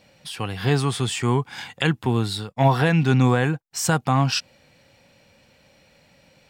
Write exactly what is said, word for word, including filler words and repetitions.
Sur les réseaux sociaux, elle pose en reine de Noël, sapin,